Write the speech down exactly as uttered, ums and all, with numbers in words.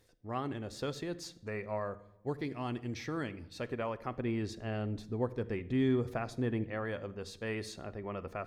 Ron and Associates. They are working on insuring psychedelic companies and the work that they do. A fascinating area of this space. I think one of the